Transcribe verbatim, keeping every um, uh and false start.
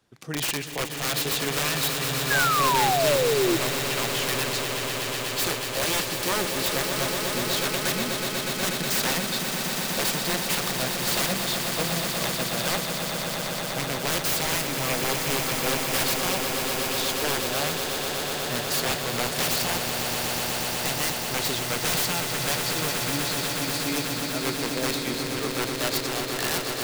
A pretty straightforward process here, guys. Without further ado, we'll jump straight into it. So all you have to do is open up the search menu, type in Psalms. As we did, check on my Psalms. Go ahead and open that up. On the right side, you want to locate Remote Desktop. Scroll down and select Remote Desktop. And then where it says Remote Desktop, connect to and use this P C and other device using the Remote Desktop app.